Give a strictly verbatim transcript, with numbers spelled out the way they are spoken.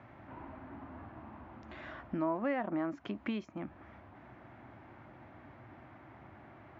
новые армянские песни